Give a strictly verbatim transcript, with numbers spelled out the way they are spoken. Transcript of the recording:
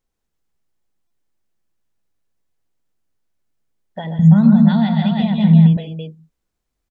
Confirm बताओ ऐसे क्या पंडित।